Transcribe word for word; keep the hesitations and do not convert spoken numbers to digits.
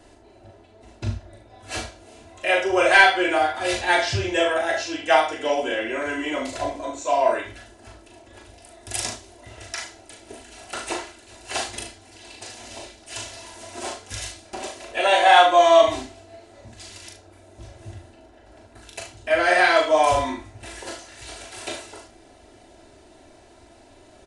After what happened, I, I actually never actually got to go there. You know what I mean? I'm, I'm, I'm sorry. And I have, um, and I have, um,